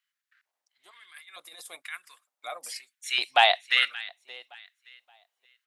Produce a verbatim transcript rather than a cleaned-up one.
Yo me imagino tiene su encanto, claro que sí. Sí, vaya, de, vaya, de, vaya, de, vaya, de.